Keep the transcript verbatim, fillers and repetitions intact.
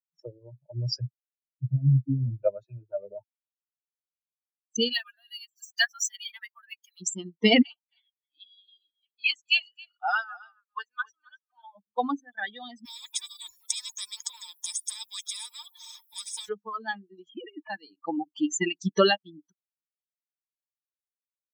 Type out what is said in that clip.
o, o no sé. No tienen grabaciones, la verdad. Sí, la verdad en estos casos sería mejor de que ni se entere. Y, y es que, uh, pues más o menos como, como ese rayón es mucho, tiene también como que está abollado o solo fue una ligereza de como que se le quitó la pintura.